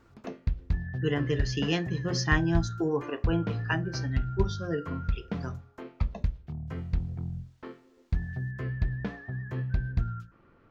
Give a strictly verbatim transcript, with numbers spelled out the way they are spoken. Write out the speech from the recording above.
Durante los siguientes dos años hubo frecuentes cambios en el curso del conflicto.